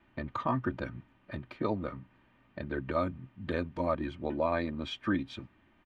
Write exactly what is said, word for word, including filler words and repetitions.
and conquered them and killed them, and their dead, dead bodies will lie in the streets of